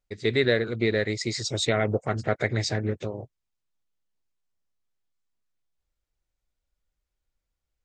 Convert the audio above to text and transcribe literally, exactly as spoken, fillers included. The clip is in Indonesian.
Jadi dari lebih dari sisi sosialnya bukan ke teknis aja tuh.